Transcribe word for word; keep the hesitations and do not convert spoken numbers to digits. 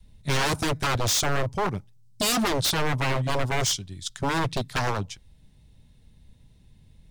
And I think that is so important. Even some of our universities, community colleges,